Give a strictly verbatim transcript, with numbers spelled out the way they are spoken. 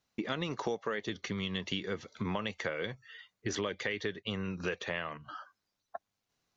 The unincorporated community of Monaco is located in the town.